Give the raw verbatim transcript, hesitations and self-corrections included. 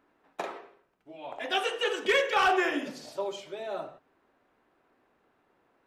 Boah. Ey, das, ist, das geht gar nicht! Das ist so schwer.